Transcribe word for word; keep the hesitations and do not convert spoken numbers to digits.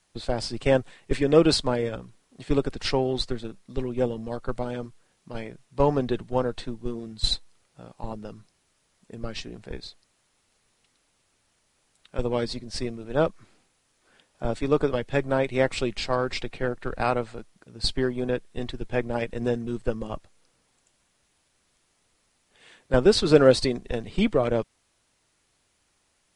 as fast as he can. If you'll notice my, um, if you look at the trolls, there's a little yellow marker by them. My bowman did one or two wounds uh, on them in my shooting phase. Otherwise, you can see him moving up. Uh, if you look at my Peg Knight, he actually charged a character out of a, the spear unit into the Peg Knight and then moved them up. Now this was interesting, and he brought up